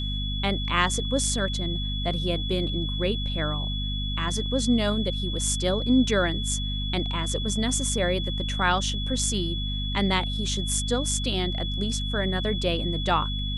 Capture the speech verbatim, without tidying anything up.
And as it was certain that he had been in great peril, as it was known that he was still in durance, and as it was necessary that the trial should proceed, and that he should still stand at least for another day in the dock,